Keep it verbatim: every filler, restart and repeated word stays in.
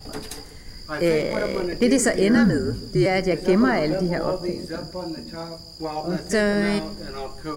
Øh, det det så ender med, det er, at jeg gemmer alle de her opdagelser. Så